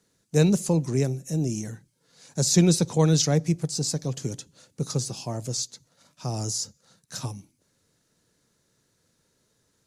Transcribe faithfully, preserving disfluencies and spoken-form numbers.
Then the full grain in the ear. As soon as the corn is ripe, he puts the sickle to it, because the harvest has come.